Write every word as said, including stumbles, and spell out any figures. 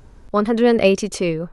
one hundred eighty-two